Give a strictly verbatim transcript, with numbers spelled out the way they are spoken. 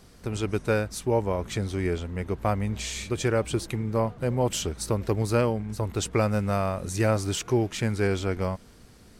tym, żeby te słowa o księdzu Jerzym, jego pamięć docierała przede wszystkim do najmłodszych. Stąd to muzeum, są też plany na zjazdy szkół księdza Jerzego.